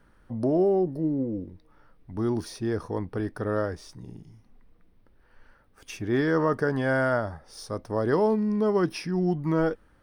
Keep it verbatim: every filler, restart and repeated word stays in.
Богу был всех он прекрасней. В чрево коня, сотворенного чудно,